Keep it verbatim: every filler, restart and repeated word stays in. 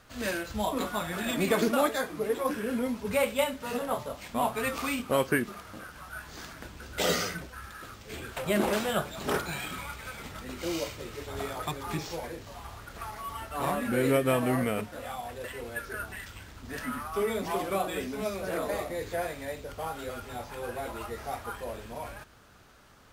Mer smaka fan. Ni kan smaka på det låter det lugnt. Okej, jämför med något då. Smakar det skit? Ja, typ. Jämför med något. Appis. Ja, det är den lugnar. Tror du en stor brand? Kärringar inte fan i om sina små världliga kaffe kvar i magen.